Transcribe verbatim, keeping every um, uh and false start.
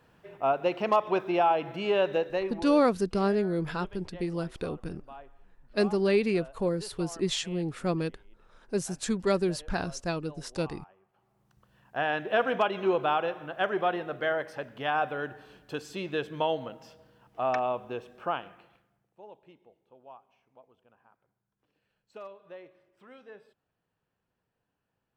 Uh, they came up with the idea that they... The door of the dining room happened to be left open, and the lady, of course, was issuing from it as the two brothers passed out of the study. And everybody knew about it, and everybody in the barracks had gathered to see this moment of this prank, full of people to watch what was going to happen. So they threw this